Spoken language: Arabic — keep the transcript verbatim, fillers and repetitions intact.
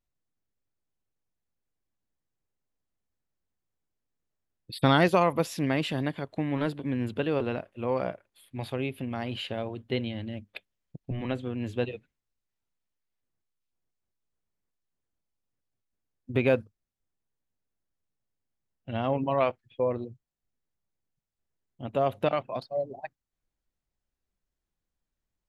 بس انا عايز اعرف بس المعيشة هناك هتكون مناسبة بالنسبة لي ولا لا، اللي هو مصاريف المعيشة والدنيا هناك هتكون مناسبة بالنسبة لي ولا لأ؟ بجد. انا اول مرة اعرف الحوار ده. هتعرف تعرف اسعار الاكل؟